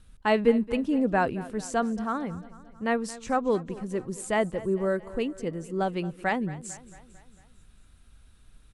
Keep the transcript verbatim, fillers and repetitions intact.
I've been thinking about you for some time, and I was troubled because it was said that we were acquainted as loving friends.